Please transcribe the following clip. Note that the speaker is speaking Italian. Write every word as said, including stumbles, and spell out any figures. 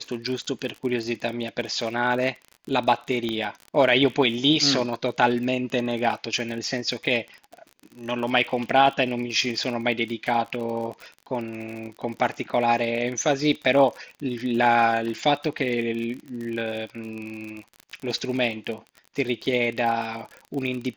giusto per curiosità mia personale, la batteria. Ora io poi lì Mm. sono totalmente negato, cioè nel senso che eh, non l'ho mai comprata e non mi ci sono mai dedicato con, con particolare enfasi, però il, la- il fatto che il- il, mm, lo strumento ti richieda un'indi-